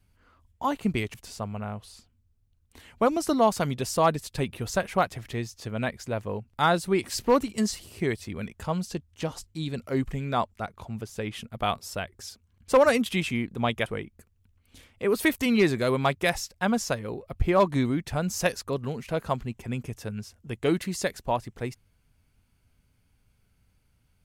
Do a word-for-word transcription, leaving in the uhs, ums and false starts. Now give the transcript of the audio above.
I can be attracted to someone else. When was the last time you decided to take your sexual activities to the next level? As we explore the insecurity when it comes to just even opening up that conversation about sex. So I want to introduce you to my guest week. It was fifteen years ago when my guest Emma Sale, a P R guru turned sex god, launched her company Killing Kittens, the go-to sex party place.